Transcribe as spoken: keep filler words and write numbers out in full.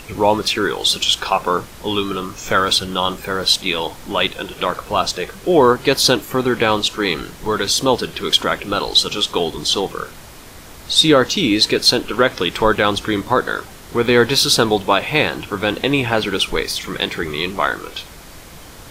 raw materials such as copper, aluminum, ferrous and non-ferrous steel, light and dark plastic, or gets sent further downstream, where it is smelted to extract metals such as gold and silver. C R Ts get sent directly to our downstream partner, where they are disassembled by hand to prevent any hazardous waste from entering the environment.